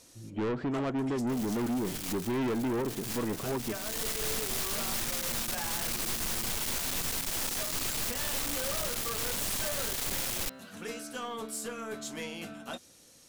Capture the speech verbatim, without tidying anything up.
Yo si no me atienden bien, yo me olvido. Yo pido el divorcio, porque es como que... Please don't search me.